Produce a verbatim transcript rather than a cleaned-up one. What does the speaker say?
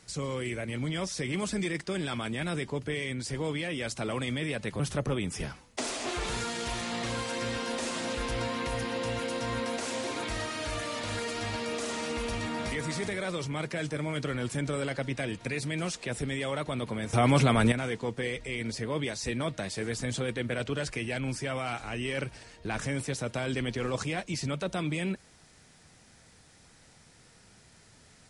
Soy Daniel Muñoz, seguimos en directo en la mañana de COPE en Segovia y hasta la una y media te con nuestra provincia. diecisiete grados marca el termómetro en el centro de la capital, tres menos que hace media hora cuando comenzábamos la mañana de COPE en Segovia. Se nota ese descenso de temperaturas que ya anunciaba ayer la Agencia Estatal de Meteorología y se nota también